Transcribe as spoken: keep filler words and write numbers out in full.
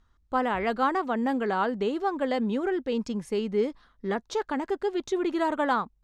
பல அழகான வண்ணங்களால் தெய்வங்கள mural painting செய்து லட்சக்கணக்குக்கு விற்று விடுகிறார்களாம்.